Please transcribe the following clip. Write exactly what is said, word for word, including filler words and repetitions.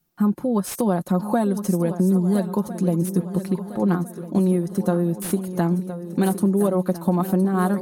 Han påstår att han själv tror att Mia gått längst upp på klipporna och njutit av utsikten, men att hon då råkat komma för nära